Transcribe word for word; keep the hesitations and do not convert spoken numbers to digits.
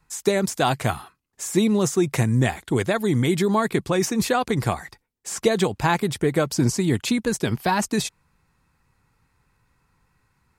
Stamps dot com. Seamlessly connect with every major marketplace and shopping cart. Schedule package pickups and see your cheapest and fastest